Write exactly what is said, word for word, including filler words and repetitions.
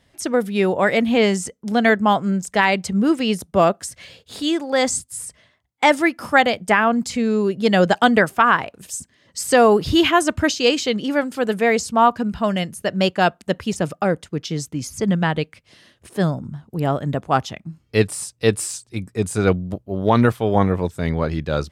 review, or in his Leonard Maltin's Guide to Movies books, he lists every credit down to, you know, the under fives. So he has appreciation even for the very small components that make up the piece of art, which is the cinematic film we all end up watching. It's it's it's a wonderful, wonderful thing what he does.